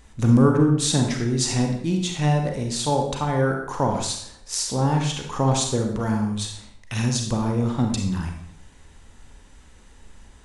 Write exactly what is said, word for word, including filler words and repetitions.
The murdered sentries had each had a saltire cross slashed across their brows as by a hunting knife.